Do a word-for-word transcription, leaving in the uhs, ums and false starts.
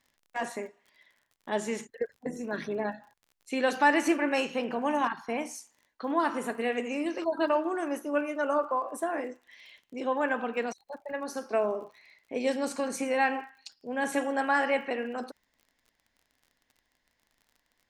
clase. Así es que te puedes imaginar. Sí, los padres siempre me dicen, ¿cómo lo haces? ¿Cómo haces a tener veinticinco? Yo tengo solo uno y me estoy volviendo loco, ¿sabes? Digo, bueno, porque nosotros tenemos otro, ellos nos consideran una segunda madre, pero no